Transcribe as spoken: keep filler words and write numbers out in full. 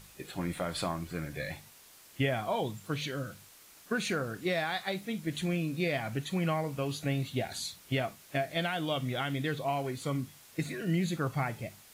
hit twenty-five songs in a day. Yeah, oh, for sure. For sure. Yeah, I, I think between, yeah, between all of those things, yes. Yep. Uh, and I love music. I mean, there's always some, it's either music or podcast.